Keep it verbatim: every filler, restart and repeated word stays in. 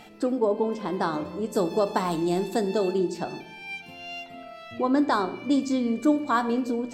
中国共产党已走过百年奋斗历程，我们党立志与中华民族